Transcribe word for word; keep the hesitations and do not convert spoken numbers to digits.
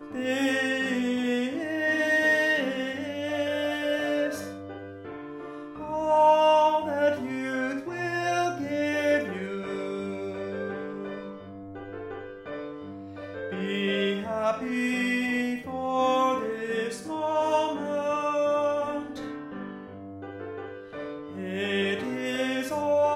This, all that youth will give you. Be happy for this moment. It is all